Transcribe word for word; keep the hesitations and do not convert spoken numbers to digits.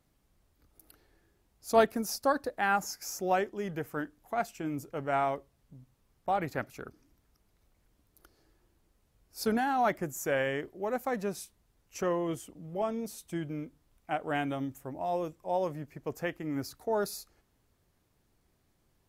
So I can start to ask slightly different questions about body temperature. So now I could say, what if I just chose one student at random from all of, all of you people taking this course,